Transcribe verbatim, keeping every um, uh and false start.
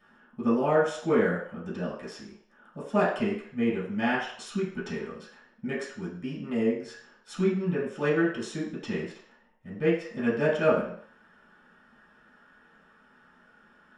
with a large square of the delicacy, a flat cake made of mashed sweet potatoes mixed with beaten eggs, sweetened and flavored to suit the taste, and baked in a Dutch oven.